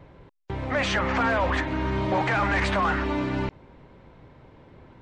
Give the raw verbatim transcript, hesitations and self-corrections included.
Mission failed. We'll get them next time.